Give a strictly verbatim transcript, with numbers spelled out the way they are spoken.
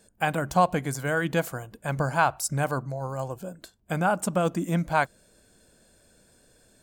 And our topic is very different and perhaps never more relevant. And that's about the impact